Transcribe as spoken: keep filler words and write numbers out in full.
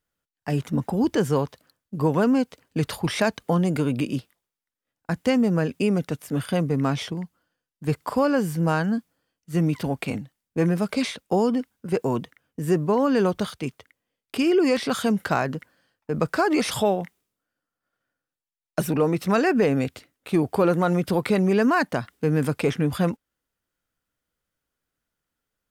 ההתמכרות הזאת גורמת לתחושת עונג רגעי. אתם ממלאים את עצמכם במשהו, וכל הזמן זה מתרוקן, ומבקש עוד ועוד. זה בור ללא תחתית. כאילו יש לכם כד, ובכד יש חור. אז הוא לא מתמלא באמת, כי הוא כל הזמן מתרוקן מלמטה, ומבקש ממכם